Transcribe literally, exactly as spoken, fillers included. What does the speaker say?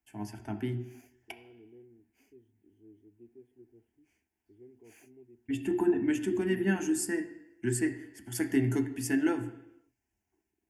sur un certain pays. Mais je te connais, mais je te connais bien, je sais, je sais. C'est pour ça que tu as une coque Peace and Love.